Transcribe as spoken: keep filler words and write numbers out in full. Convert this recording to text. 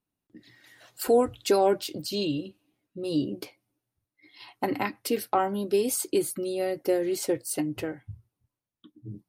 Fort George G. Meade, an active Army base, is near the research center.